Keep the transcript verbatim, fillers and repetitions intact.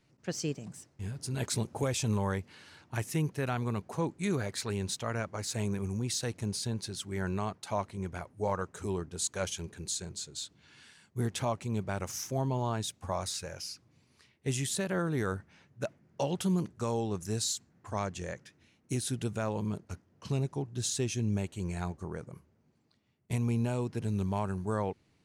proceedings? Yeah, that's an excellent question, Lori. I think that I'm going to quote you, actually, and start out by saying that when we say consensus, we are not talking about water cooler discussion consensus. We're talking about a formalized process. As you said earlier, the ultimate goal of this project is to develop a clinical decision-making algorithm. And we know that in the modern world,